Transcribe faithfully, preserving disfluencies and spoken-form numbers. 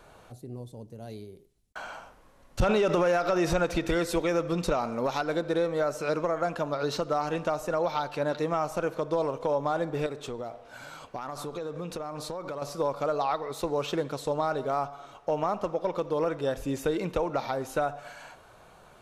tan iyo dabayaaqadii sanadkii tagay suuqyada Puntland waxaa laga dareemayaa sicir barar dhanka maciishada ah arintaasina waxaa keenay qiimaha sarifka doolarka oo maalin beher jooga waxaana suuqyada Puntland soo gala sidoo kale lacag cusub oo shilinka Soomaaliga ah oo maanta boqolka doolar gaarsiisay inta u dhaxaysa